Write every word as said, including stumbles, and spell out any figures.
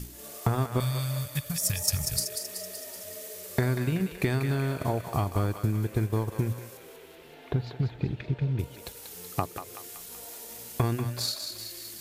aber etwas Seltsames. Er lehnt gerne auch Arbeiten mit den Worten, das möchte ich lieber nicht, ab. Und